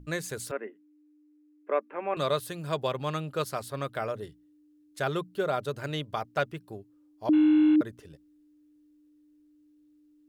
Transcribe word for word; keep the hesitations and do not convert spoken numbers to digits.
ମାନେ ଶେଷରେ, ପ୍ରଥମ ନରସିଂହ ବର୍ମନଙ୍କ ଶାସନ କାଳରେ ଚାଲୁକ୍ୟ ରାଜଧାନୀ ବାତାପିକୁ ଅବରୋଧ କରିଥିଲେ ।